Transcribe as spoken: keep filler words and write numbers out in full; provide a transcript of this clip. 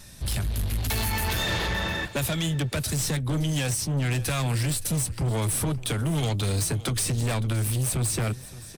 La famille de Patricia Gomi assigne l'État en justice pour faute lourde. Cette auxiliaire de vie sociale